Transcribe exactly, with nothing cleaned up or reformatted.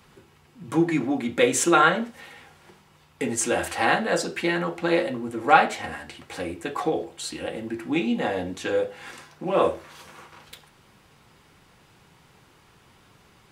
boogie-woogie bass line in his left hand as a piano player, and with the right hand he played the chords, you know, in between. And uh, well,